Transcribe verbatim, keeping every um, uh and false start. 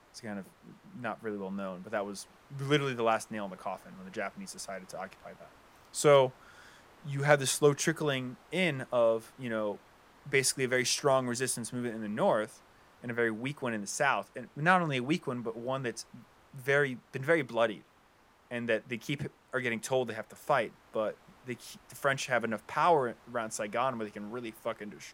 It's kind of not really well known, but that was literally the last nail in the coffin when the Japanese decided to occupy that. So you have this slow trickling in of, you know, basically a very strong resistance movement in the north and a very weak one in the south. And not only a weak one, but one that's very been very bloodied, and that they keep are getting told they have to fight, but they keep, the French have enough power around Saigon where they can really fucking